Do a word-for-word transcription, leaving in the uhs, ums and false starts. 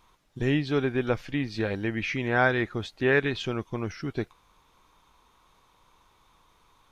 Le isole della Frisia e le vicine aree costiere sono conosciute